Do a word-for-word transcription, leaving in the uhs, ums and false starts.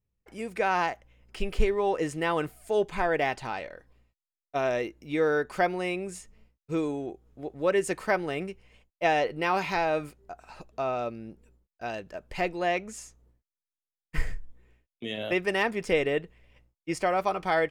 you've got King K. Rool is now in full pirate attire. Uh, your Kremlings, who what is a Kremling, uh, now have um uh peg legs. Yeah, they've been amputated. You start off on a pirate